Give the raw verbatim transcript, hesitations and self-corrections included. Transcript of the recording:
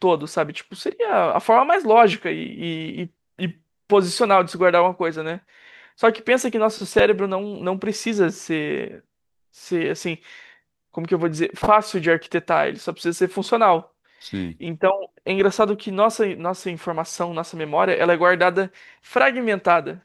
todo, sabe? Tipo, seria a forma mais lógica e, e, e posicional de se guardar uma coisa, né? Só que pensa que nosso cérebro não, não precisa ser, ser, assim, como que eu vou dizer, fácil de arquitetar, ele só precisa ser funcional. Sim. Então, é engraçado que nossa, nossa informação, nossa memória, ela é guardada fragmentada.